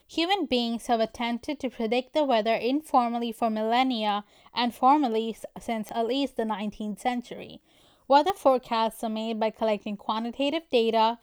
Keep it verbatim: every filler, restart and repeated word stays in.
Human beings have attempted to predict the weather informally for millennia and formally since at least the nineteenth century. Weather forecasts are made by collecting quantitative data